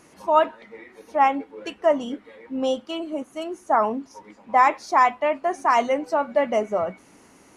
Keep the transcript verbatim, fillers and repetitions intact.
fought frantically, making hissing sounds that shattered the silence of the desert.